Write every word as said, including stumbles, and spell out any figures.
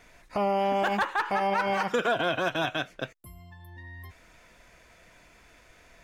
Ha, ha.